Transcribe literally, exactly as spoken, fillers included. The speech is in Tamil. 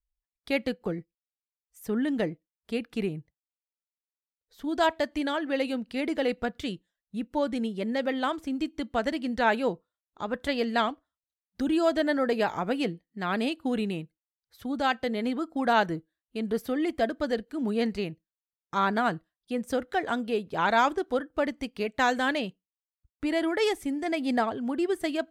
கேட்டுக்கொள். சொல்லுங்கள், கேட்கிறேன். சூதாட்டத்தினால் விளையும் கேடுகளைப் பற்றி இப்போது நீ என்னவெல்லாம் சிந்தித்துப் பதறுகின்றாயோ அவற்றையெல்லாம் துரியோதனனுடைய அவையில் நானே கூறினேன். சூதாட்ட நினைவு கூடாது என்று சொல்லி தடுப்பதற்கு முயன்றேன். ஆனால் என் சொற்கள் அங்கே யாராவது பொருட்படுத்தி கேட்டால்தானே? பிறருடைய சிந்தனையினால் முடிவு செய்ய